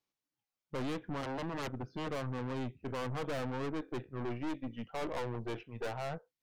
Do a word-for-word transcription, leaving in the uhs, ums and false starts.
با یک معلم مدرسه راهنمایی که به آنها در مورد تکنولوژی دیجیتال آموزش می‌دهد